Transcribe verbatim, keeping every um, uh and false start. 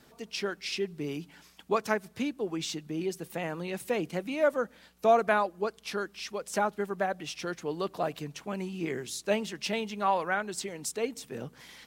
the church should be, what type of people we should be as the family of faith. Have you ever thought about what church, what South River Baptist Church will look like in twenty years? Things are changing all around us here in Statesville.